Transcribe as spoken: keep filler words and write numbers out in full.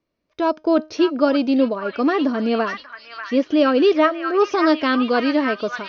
टपको ठिक गरिदिनु भएकोमा धन्यवाद। यसले अहिले राम्रोसँग काम गरिरहेको छ।